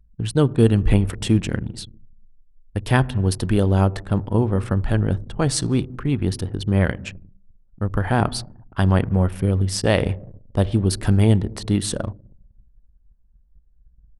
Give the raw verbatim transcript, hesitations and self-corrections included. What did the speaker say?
There's no good in paying for two journeys. The captain was to be allowed to come over from Penrith twice a week previous to his marriage, or perhaps I might more fairly say that he was commanded to do so.